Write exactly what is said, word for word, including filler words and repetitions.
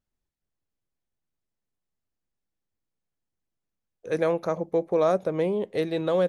Ele é um carro popular também, ele não é